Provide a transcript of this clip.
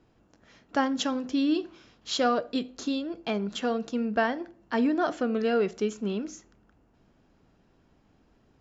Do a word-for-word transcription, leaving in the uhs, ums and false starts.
Tan Chong Tee Seow Yit Kin and Cheo Kim Ban are you not familiar with these names